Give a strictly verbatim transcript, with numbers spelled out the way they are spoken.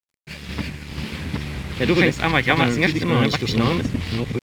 Ja, du fängst an, weil ich habe mal das nächste Mal nicht geschnallt.